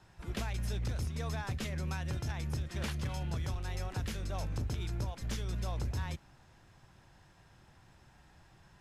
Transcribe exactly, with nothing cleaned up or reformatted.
奪い尽くす夜が明けるまで歌い尽くす今日も夜な夜な集うヒップホップ中毒